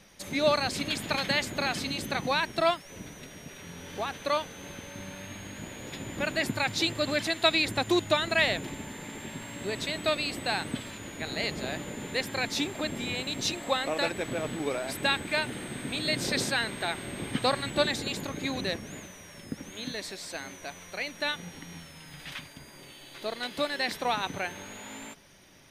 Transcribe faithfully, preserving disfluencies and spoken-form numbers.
Sfiora, sinistra, destra, sinistra quattro. quattro. Per destra cinque, duecento a vista, tutto Andre. duecento a vista. Galleggia, eh. Destra cinque, tieni, cinquanta. Guarda le temperature, eh. Stacca, mille sessanta. Torna Antone, sinistro chiude. mille sessanta. trenta. Torna Antone, destro apre.